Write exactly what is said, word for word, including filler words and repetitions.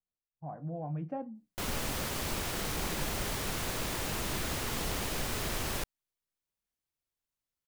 Hỏi bò mấy chân.